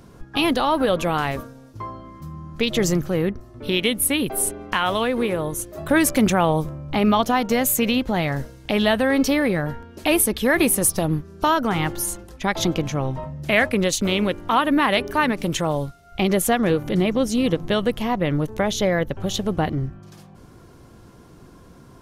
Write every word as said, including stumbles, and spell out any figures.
and all-wheel drive. Features include heated seats, alloy wheels, cruise control, a multi-disc C D player, a leather interior, a security system, fog lamps, traction control, air conditioning with automatic climate control, and a sunroof enables you to fill the cabin with fresh air at the push of a button.